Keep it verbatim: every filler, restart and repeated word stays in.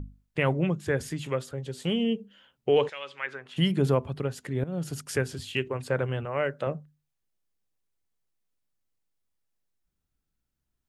Tem alguma que você assiste bastante assim? Ou aquelas mais antigas, ou a Patroa das Crianças, que você assistia quando você era menor e tal?